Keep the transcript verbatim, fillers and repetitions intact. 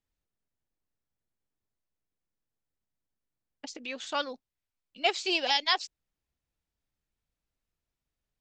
بس بيوصلوا. نفسي يبقى نفس